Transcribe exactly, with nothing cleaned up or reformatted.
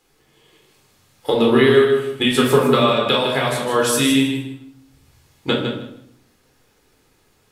On the rear, these are from the Dollhouse R C. No, no.